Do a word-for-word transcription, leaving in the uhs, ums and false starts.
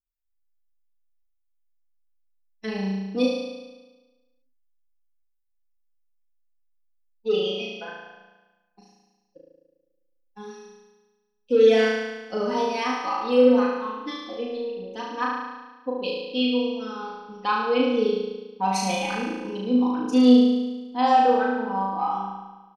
À, nếu Nhẹ hả? À. Thì, à, ở Hà Giang có nhiều đồ ăn ngon ha, tại vì mình cũng thắc mắc, không biết cái vùng, ờ, cao nguyên thì họ sẽ ăn uống những cái món gì? Hay là đồ ăn của họ có